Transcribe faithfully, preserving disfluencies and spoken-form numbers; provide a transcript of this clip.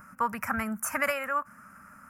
will become intimidated